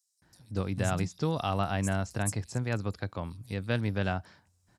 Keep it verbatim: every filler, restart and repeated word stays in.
do Idealistu, ale aj na stránke chcem viac bodka com. Je veľmi veľa